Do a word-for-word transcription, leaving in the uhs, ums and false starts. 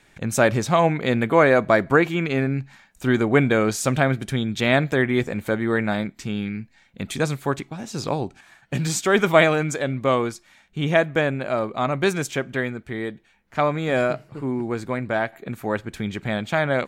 inside his home in Nagoya by breaking in through the windows sometimes between January thirtieth and February nineteenth in two thousand fourteen. Wow, this is old. And destroyed the violins and bows. He had been uh, on a business trip during the period. Kawamiya, who was going back and forth between Japan and China,